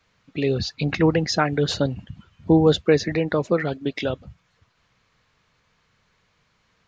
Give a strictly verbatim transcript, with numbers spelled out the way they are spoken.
Players, including Sanderson, who was president of a rugby club.